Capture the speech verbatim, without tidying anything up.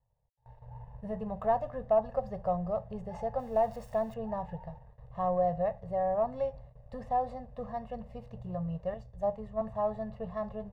The Democratic Republic of the Congo is the second largest country in Africa. However, there are only two thousand two hundred fifty kilometers, that is one thousand three hundred